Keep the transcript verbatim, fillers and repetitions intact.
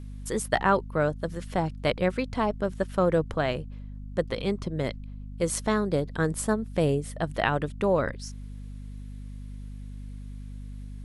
This is the outgrowth of the fact that every type of the photoplay but the intimate is founded on some phase of the out-of-doors.